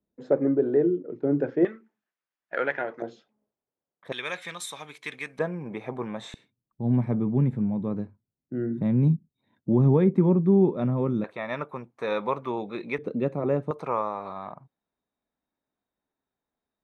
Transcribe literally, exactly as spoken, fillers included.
الساعه اتنين بالليل قلت له انت فين، هيقول لك انا بتمشى. خلّي بالك في ناس صحابي كتير جدًا بيحبّوا المشي، وهُم حببوني في الموضوع ده، امم. فاهمني؟ وهوايتي برضه أنا هاقول لك، يعني أنا كنت برضه ج جيت جات عليَّ فترة